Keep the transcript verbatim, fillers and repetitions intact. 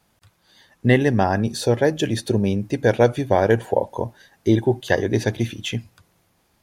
Nelle mani sorregge gli strumenti per ravvivare il fuoco e il cucchiaio dei sacrifici.